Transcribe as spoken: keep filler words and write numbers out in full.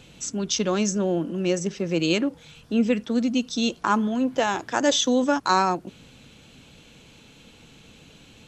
mutirões no, no mês de fevereiro, em virtude de que há muita, cada chuva há